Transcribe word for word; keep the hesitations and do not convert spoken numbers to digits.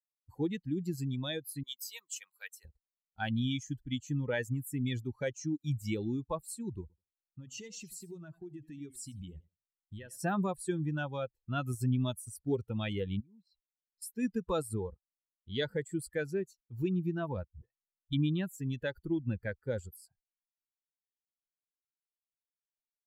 Выходит, люди занимаются не тем, чем хотят. Они ищут причину разницы между «хочу» и «делаю» повсюду, но чаще всего находят ее в себе. Я сам во всем виноват, надо заниматься спортом, а я ленюсь. Стыд и позор. Я хочу сказать, вы не виноваты. И меняться не так трудно, как кажется.